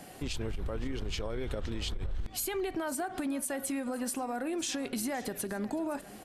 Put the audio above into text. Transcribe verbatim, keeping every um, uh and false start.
Очень подвижный человек, отличный. Семь лет назад по инициативе Владислава Рымши, зятя Цыганкова,